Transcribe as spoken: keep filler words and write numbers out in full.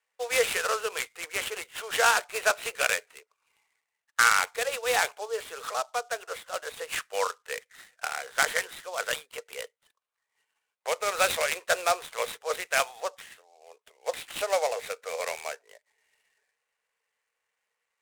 Pověšet, rozumíš, ty věšili čužáky za cigarety. A který voják pověsil chlapa, tak dostal deset športek. A za ženskou a za dítě pět. Potom začalo intendantstvo spořit a od, od, odstřelovalo se to hromadně.